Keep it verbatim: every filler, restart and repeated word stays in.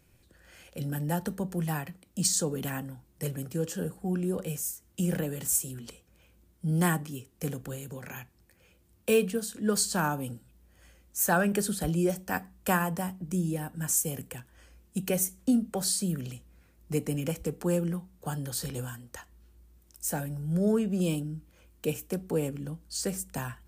El mandato popular y soberano del veintiocho de julio es irreversible. Nadie te lo puede borrar. Ellos lo saben. Saben que su salida está cada día más cerca y que es imposible detener a este pueblo cuando se levanta. Saben muy bien que este pueblo se está